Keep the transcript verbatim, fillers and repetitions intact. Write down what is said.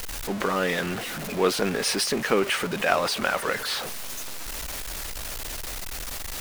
O'Brien was an assistant coach for the Dallas Mavericks.